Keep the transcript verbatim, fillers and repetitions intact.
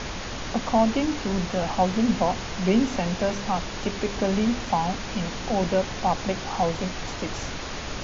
According to the Housing Board, bin centres are typically found in older public housing estates.